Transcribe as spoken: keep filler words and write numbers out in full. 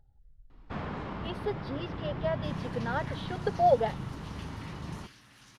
इस चीज केकिया दी चिकनाहट शुद्ध भोग है।